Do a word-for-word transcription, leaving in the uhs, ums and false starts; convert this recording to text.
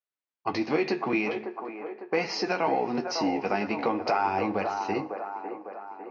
Ond i ddweud y gwir, beth sydd ar ôl yn y tŷ fyddai'n ddigon da i werthu.